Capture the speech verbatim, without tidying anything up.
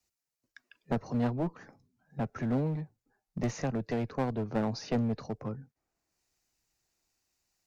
La première boucle, la plus longue, dessert le territoire de Valenciennes Métropole.